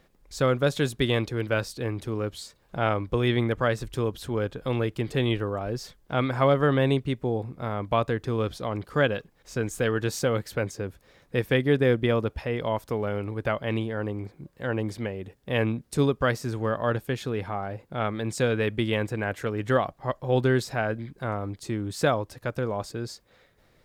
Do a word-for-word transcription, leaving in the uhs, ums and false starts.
So investors began to invest in tulips, um, believing the price of tulips would only continue to rise. Um, however, many people uh, bought their tulips on credit since they were just so expensive. They figured they would be able to pay off the loan without any earning, earnings made. And tulip prices were artificially high, um, and so they began to naturally drop. H- holders had um, to sell to cut their losses.